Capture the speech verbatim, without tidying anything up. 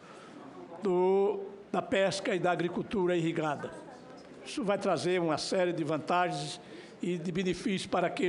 do, da pesca e da agricultura irrigada. Isso vai trazer uma série de vantagens e de benefícios para aqueles